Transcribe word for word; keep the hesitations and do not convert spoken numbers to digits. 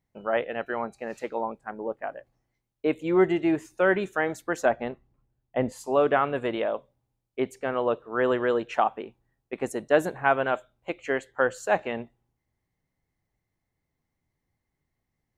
right? And everyone's going to take a long time to look at it. If you were to do thirty frames per second and slow down the video, it's going to look really, really choppy because it doesn't have enough pictures per second